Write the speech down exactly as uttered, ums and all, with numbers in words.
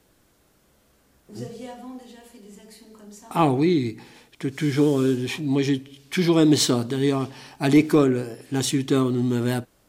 Vous aviez avant déjà fait des actions comme ça? Ah oui, toujours, moi j'ai toujours aimé ça. D'ailleurs, à l'école, l'instituteur nous m'avait